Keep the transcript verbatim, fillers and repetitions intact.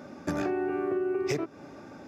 Hep